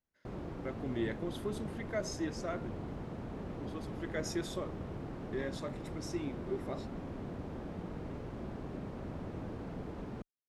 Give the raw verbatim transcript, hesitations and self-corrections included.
Pra comer. É como se fosse um fricassê, sabe? Como se fosse um fricassê só. É, só que, tipo assim, eu faço.